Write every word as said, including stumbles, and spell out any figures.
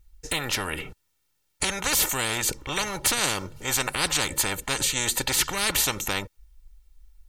injury. In this phrase, long-term is an adjective that's used to describe something